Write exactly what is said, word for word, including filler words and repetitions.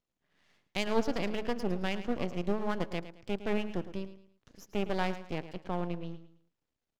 And also the Americans will be mindful as they don't want the tap tapering to deep stabilize their economy.